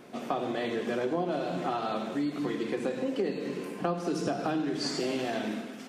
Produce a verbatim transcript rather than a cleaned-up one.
Father Mager, that I want to uh, read for you because I think it helps us to understand